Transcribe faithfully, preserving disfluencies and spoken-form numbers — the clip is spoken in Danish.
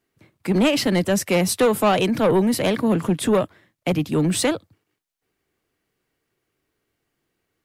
gymnasierne, der skal stå for at ændre unges alkoholkultur? Er det de unge selv?